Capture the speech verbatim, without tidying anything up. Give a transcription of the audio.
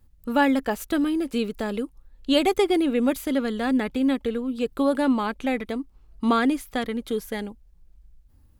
వాళ్ళ కష్టమైన జీవితాలు, ఎడతెగని విమర్శల వల్ల నటీనటులు ఎక్కువగా మాట్లాడటం మానేస్తారని చూసాను.